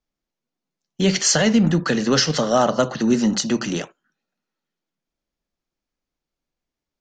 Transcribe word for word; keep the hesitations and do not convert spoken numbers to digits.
Yak tesɛiḍ imdukal d wacu teɣɣareḍ akked wid n tdukli.